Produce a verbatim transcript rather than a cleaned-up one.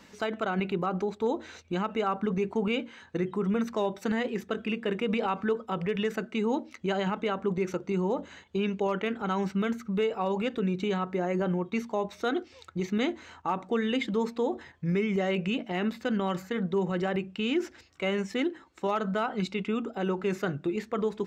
Site पर आने के बाद दोस्तों यहाँ पे आप लोग देखोगे रिक्रूटमेंट्स का ऑप्शन है, इस पर क्लिक करके भी आप लोग अपडेट ले सकती हो, या यहाँ पे आप लोग देख सकती हो इंपॉर्टेंट अनाउंसमेंट्स पे आओगे तो नीचे यहाँ पे आएगा नोटिस का ऑप्शन, जिसमें आपको लिस्ट दोस्तों मिल जाएगी एम्स नॉर्सेट दो हज़ार इक्कीस cancel for the institute allocation. तो इस पर दोस्तों